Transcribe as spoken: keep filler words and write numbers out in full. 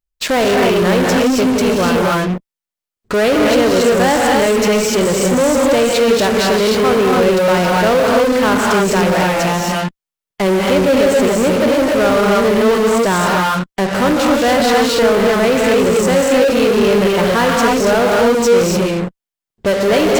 Train in nineteen fifty-one. Granger was first noticed in a small stage production in Hollywood by a Goldwyn casting director, and given a significant role in The North Star, a controversial film praising the Soviet Union at the height of World War Two. But later